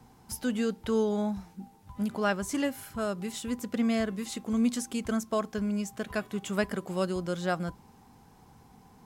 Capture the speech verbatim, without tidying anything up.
В студиото Николай Василев, бивш вице-премиер, бивш икономически и транспортен министър, както и човек ръководил държавната